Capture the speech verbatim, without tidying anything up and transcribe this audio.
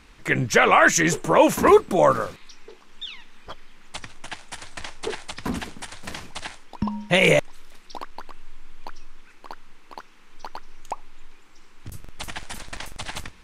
Jalarshie's Pro Fruit Border. Hey.